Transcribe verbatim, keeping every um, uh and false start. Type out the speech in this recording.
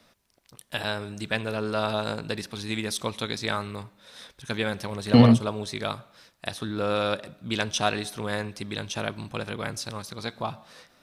Eh, dipende dal- dai dispositivi di ascolto che si hanno, perché ovviamente quando si lavora Mm. sulla musica è sul eh, bilanciare gli strumenti, bilanciare un po' le frequenze, no? Queste cose qua.